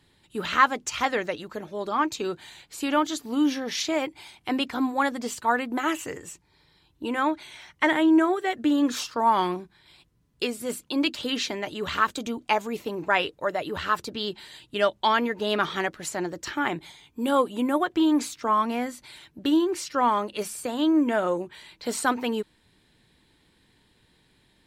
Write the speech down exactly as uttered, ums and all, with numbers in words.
You have a tether that you can hold on to so you don't just lose your shit and become one of the discarded masses, you know? And I know that being strong is this indication that you have to do everything right or that you have to be, you know, on your game one hundred percent of the time. No, you know what being strong is? Being strong is saying no to something you